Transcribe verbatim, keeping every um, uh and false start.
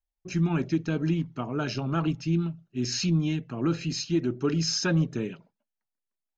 Le document est établi par l'agent maritime et signé par l'officier de police sanitaire.